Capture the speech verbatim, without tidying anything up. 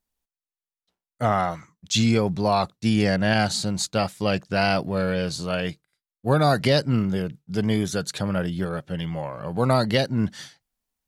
um, geo-block D N S and stuff like that, whereas like we're not getting the, the news that's coming out of Europe anymore, or we're not getting